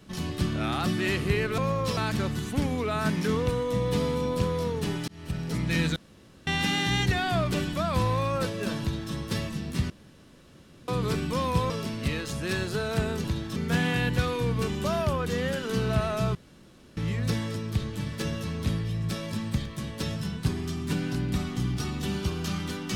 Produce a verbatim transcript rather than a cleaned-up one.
I behave like a fool, I know. There's a man overboard, overboard. Yes, there's a man overboard in love with you.